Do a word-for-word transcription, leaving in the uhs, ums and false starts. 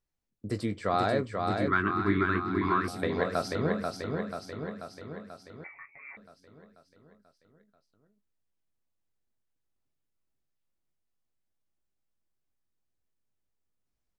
Did you drive? Did you drive? Did you run? Were you like, were you his favorite customer? Favorite customer? Customer? Customer? Customer?